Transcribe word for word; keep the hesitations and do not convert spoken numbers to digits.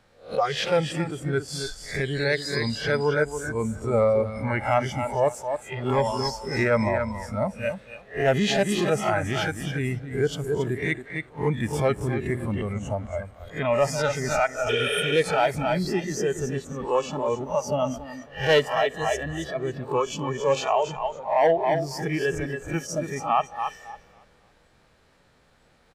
Deutschland sieht es mit Cadillacs und Chevrolets und äh, amerikanischen Fords noch eher morgens. Ne? Ja, wie schätzt du das ein? Wie schätzt du die Wirtschaftspolitik und die Zollpolitik von Donald Trump ein? Genau, das ist ja schon gesagt. Also die Felix-Reifen an sich ist jetzt nicht nur Deutschland, Europa, sondern weltweit letztendlich. Aber die deutsche und die deutsche Bauindustrie letztendlich trifft es natürlich hart.